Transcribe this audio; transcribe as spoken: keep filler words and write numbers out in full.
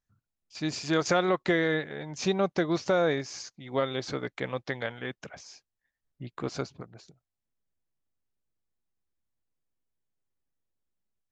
Sí, sí, sí, o sea, lo que en sí no te gusta es igual eso de que no tengan letras y cosas por eso.